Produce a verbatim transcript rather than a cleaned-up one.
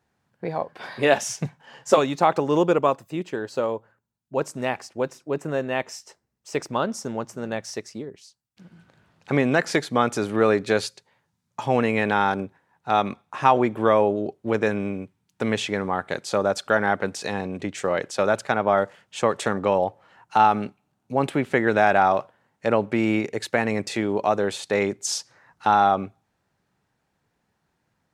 We hope. Yes. So you talked a little bit about the future. So what's next? What's what's in the next six months and what's in the next six years? I mean, the next six months is really just honing in on um, how we grow within the Michigan market. So that's Grand Rapids and Detroit. So that's kind of our short-term goal. Um, once we figure that out, it'll be expanding into other states. Um,